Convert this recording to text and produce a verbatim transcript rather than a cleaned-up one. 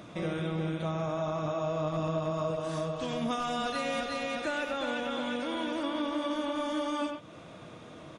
तुम्हारे